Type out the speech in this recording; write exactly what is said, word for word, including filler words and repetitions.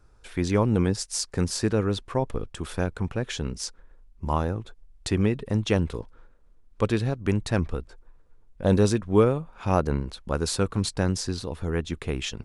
physiognomists consider as proper to fair complexions, mild, timid, and gentle, but it had been tempered, and as it were hardened by the circumstances of her education.